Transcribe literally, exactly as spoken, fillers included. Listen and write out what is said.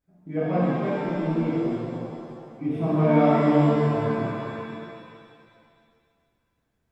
Yapan işler insanlara yardım olsun.